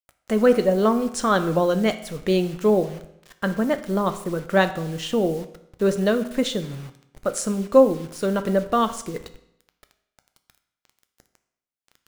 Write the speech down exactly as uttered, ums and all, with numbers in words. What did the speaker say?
They waited a long time while the nets were being drawn, and when at last they were dragged on the shore, there was no fish in them, but some gold sewn up in a basket.